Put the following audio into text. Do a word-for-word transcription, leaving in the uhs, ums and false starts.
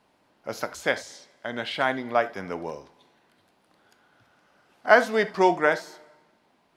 a success and a shining light in the world. As we progress,